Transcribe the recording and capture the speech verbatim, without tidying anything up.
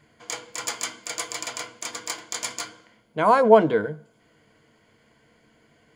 Now I wonder,